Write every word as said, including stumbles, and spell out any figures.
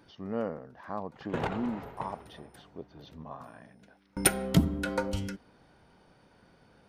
has learned how to move objects with his mind.